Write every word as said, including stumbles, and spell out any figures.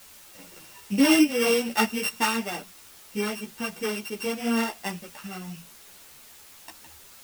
During the reign of his father, he was considered the general of the crown.